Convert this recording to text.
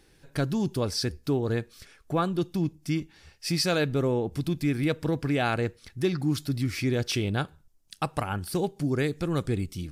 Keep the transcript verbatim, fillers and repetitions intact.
accaduto al settore quando tutti si sarebbero potuti riappropriare del gusto di uscire a cena, a pranzo oppure per un aperitivo.